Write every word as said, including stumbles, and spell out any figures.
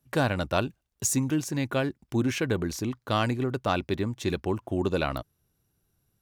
ഇക്കാരണത്താൽ സിംഗിൾസിനേക്കാൾ പുരുഷ ഡബിൾസിൽ കാണികളുടെ താൽപര്യം ചിലപ്പോൾ കൂടുതലാണ്.